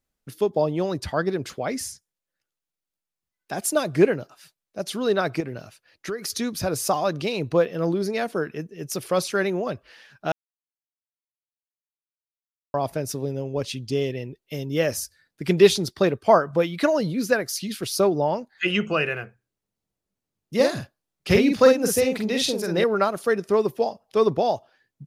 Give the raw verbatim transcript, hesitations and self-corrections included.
football and you only target him twice, that's not good enough. That's really not good enough. Drake Stoops had a solid game, but in a losing effort, it, it's a frustrating one. Uh, more offensively than what you did. And, and yes, the conditions played a part, but you can only use that excuse for so long. Hey, you played in it. Yeah. K U played in the same conditions and they were not afraid to throw the ball, throw the ball.